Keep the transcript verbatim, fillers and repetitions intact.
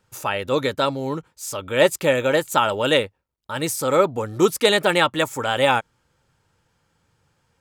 फायदो घेता म्हूण सगळेच खेळगडे चाळवले आनी सरळ बंडूच केलें तांणी आपल्या फुडाऱ्याक.